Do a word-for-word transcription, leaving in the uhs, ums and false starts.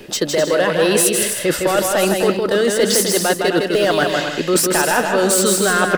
Débora Reis reforça a importância de se debater o tema e buscar avanços na